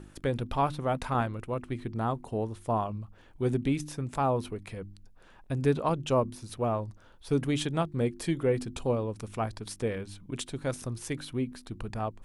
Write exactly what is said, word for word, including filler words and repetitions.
spent a part of our time at what we could now call the farm, where the beasts and fowls were kept, and did odd jobs as well, so that we should not make too great a toil of the flight of stairs, which took us some six weeks to put up.